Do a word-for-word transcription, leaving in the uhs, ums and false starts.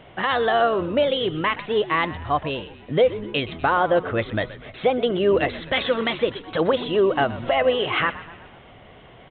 Hello, Millie, Maxie, and Poppy. This is Father Christmas, sending you a special message to wish you a very happy...